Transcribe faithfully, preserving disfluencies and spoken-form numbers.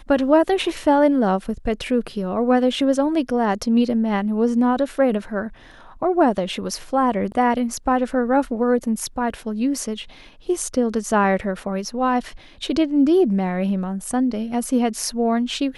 But whether she fell in love with Petruchio, or whether she was only glad to meet a man who was not afraid of her, or whether she was flattered that, in spite of her rough words and spiteful usage, he still desired her for his wife, she did indeed marry him on Sunday, as he had sworn she